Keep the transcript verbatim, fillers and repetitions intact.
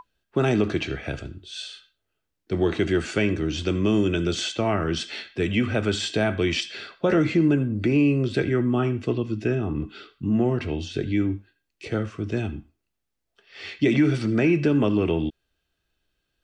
When I look at your heavens, the work of your fingers, the moon and the stars that you have established, what are human beings that you're mindful of them, mortals that you care for them? Yet you have made them a little